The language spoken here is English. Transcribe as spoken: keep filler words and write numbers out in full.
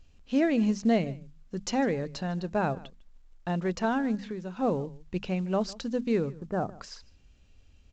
Hearing his name, the terrier turned about, and retiring through the hole, became lost to the view of the ducks.